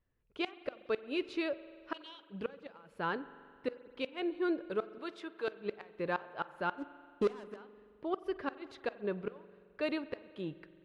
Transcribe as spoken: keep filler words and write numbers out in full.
کینٛہہ کمپنی چھِ ہنا درٛوجہِ آسان تہٕ کینٛہَن ہُنٛد رۄتبہٕ چھُ قٲبلِ اعتراض آسان، لہذا پونٛسہٕ خرٕچ کرنہٕ برٛونٛہہ کٔرِو تحقیٖق۔